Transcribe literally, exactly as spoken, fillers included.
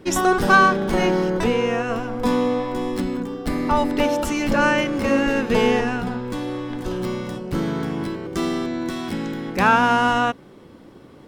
ist und fragt nicht wer, auf dich zielt ein Gewehr. Gar